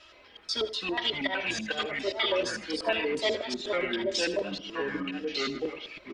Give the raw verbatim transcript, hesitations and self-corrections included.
sus hábitats naturales son selvas tropicales.